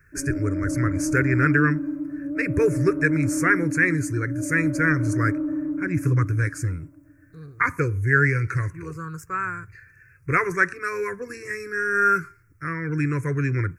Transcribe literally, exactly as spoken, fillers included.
Sitting with him like somebody studying under him. They both looked at me simultaneously, like at the same time, just like, how do you feel about the vaccine? Mm. I felt very uncomfortable. You was on the spot. But I was like, you know, I really ain't, uh, I don't really know if I really want to